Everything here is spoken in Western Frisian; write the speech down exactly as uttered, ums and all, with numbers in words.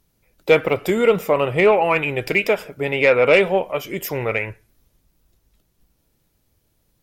Temperatueren fan in heel ein yn 'e tritich binne earder regel as útsûndering.